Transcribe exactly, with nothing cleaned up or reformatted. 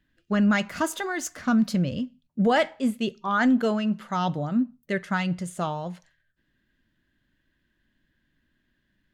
When my customers come to me, what is the ongoing problem they're trying to solve?